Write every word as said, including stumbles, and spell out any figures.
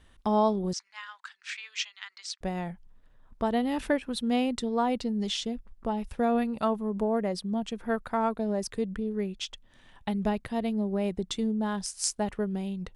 All was now confusion and despair, but an effort was made to lighten the ship by throwing overboard as much of her cargo as could be reached, and by cutting away the two masts that remained.